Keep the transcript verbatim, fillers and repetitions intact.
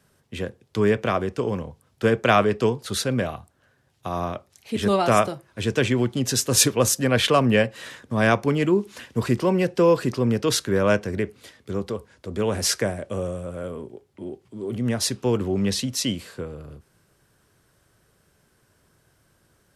že to je právě to ono. To je právě to, co jsem já. A že ta, a že ta životní cesta si vlastně našla mě. No a já po ní jdu. No chytlo mě to, chytlo mě to skvěle. Tehdy bylo to, to bylo hezké. Uh, oni mě asi po dvou měsících uh,